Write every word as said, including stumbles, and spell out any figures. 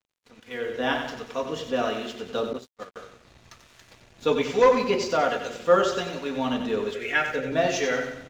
Compare that to the published values for Douglas fir. So before we get started, the first thing that we want to do is we have to measure